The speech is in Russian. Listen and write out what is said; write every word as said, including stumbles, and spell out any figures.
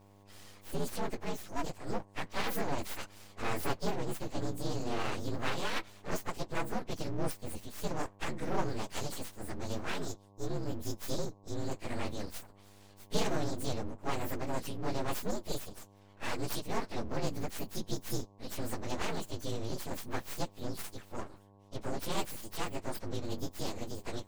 Здесь чего-то происходит. Ну, оказывается, за первые несколько недель января Роспотребнадзор Петербургский зафиксировал огромное количество заболеваний именно детей, именно коронавирусом. В первую неделю буквально заболело чуть более восьми тысяч, а на четвертую более двадцати пяти, причем заболеваемость детей увеличилась во всех клинических формах. И получается сейчас для того, чтобы именно детей оградить от омикрона,